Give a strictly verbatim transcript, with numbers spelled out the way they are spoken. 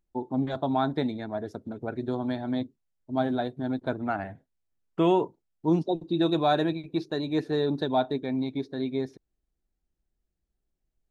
वो mummy papa मानते नहीं है हमारे सपनों के बारे में, जो हमें हमें हमारी लाइफ में हमें करना है। तो उन सब चीज़ों के बारे में कि किस तरीके से उनसे बातें करनी है, किस तरीके से